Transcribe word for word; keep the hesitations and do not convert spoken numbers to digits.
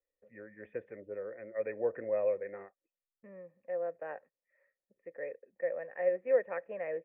your your systems that are, and are they working well or are they not? Mm, I love that. It's a great great one. As you were talking, I was